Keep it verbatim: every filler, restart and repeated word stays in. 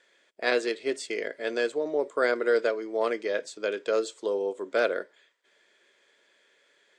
as it hits here. And there's one more parameter that we want to get so that it does flow over better.